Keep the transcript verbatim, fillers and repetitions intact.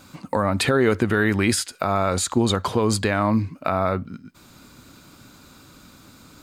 or Ontario at the very least, uh, schools are closed down. Uh,